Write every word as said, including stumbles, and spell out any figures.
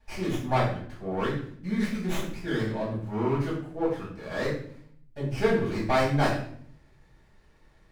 His migratory, usually disappearing on the verge of quarter day, and generally by night.